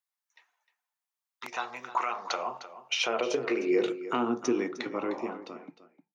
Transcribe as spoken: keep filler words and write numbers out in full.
Bydd angen gwrando, siarad yn glir a dilyn cyfarwyddiadau.